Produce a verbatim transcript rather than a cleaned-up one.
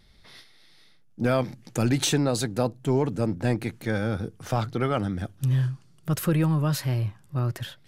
Ja, dat liedje, als ik dat hoor, dan denk ik uh, vaak terug aan hem. Ja. Ja. Wat voor jongen was hij, Wouter?